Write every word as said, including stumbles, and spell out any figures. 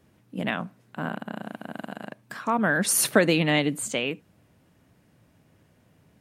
you know, uh, commerce for the United States.